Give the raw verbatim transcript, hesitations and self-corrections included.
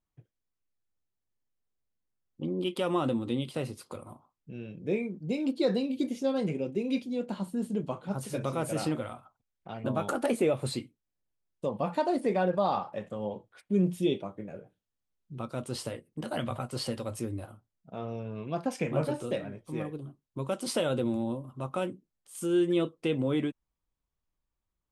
電撃はまあでも電撃耐性つくからな。うん。電、電撃は電撃って知らないんだけど、電撃によって発生する爆発が爆発で死ぬから。あの、爆破耐性が欲しい。そう、爆破耐性があれば、えっと、普通に強いパークになる。爆発したい。だから爆発したいとか強いんだよ。うん、まあ確かに爆発したいはね、強い。爆発したいはでも、爆発によって燃える。